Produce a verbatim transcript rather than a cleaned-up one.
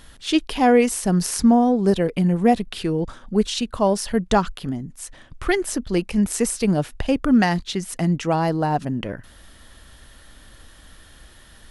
She carries some small litter in a reticule which she calls her documents, principally consisting of paper matches and dry lavender.